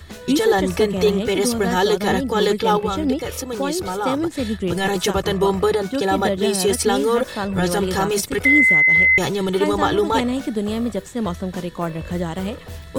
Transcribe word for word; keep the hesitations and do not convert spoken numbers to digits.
Dijalankan Ting Perez berhala ke arah Kuala Kelawang dekat Semenyih semalam. Pengarah Jabatan Bomba dan Penyelamat Malaysia Selangor, Razam Khamis, pihaknya menerima maklumat